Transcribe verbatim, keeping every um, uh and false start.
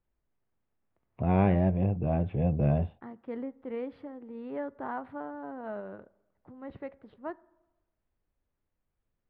Ah, é verdade, verdade. Aquele trecho ali eu tava com uma expectativa